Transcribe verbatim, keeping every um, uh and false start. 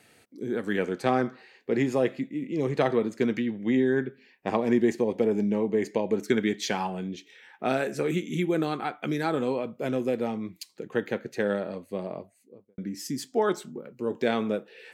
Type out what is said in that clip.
every other time. But he's like, you know, he talked about it's going to be weird, how any baseball is better than no baseball, but it's going to be a challenge. Uh, so he, he went on. I, I mean, I don't know. I, I know that um, that Craig Calcaterra of, uh, of N B C Sports broke down that